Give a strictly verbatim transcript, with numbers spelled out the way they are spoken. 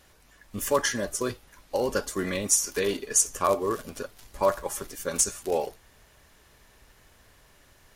Unfortunately, all that remains today is a tower and part of a defensive wall.